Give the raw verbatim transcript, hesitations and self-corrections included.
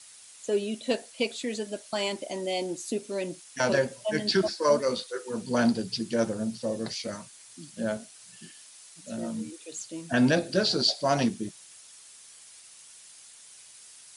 So you took pictures of the plant and then superimposed yeah, they're, they're two photos that were blended together in Photoshop. Mm-hmm. Yeah. That's um, really interesting. And th this is funny because